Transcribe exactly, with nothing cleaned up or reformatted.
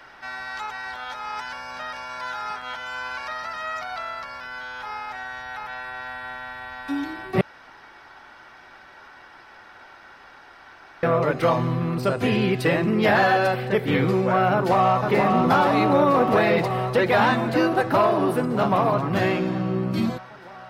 Your drums a beating yet. If you were walking, I would wait to gang to the calls in the morning.